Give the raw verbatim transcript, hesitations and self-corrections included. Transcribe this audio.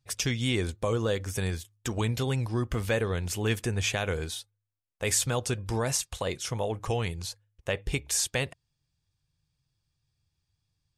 next two years, Bowlegs and his dwindling group of veterans lived in the shadows. They smelted breastplates from old coins. They picked spent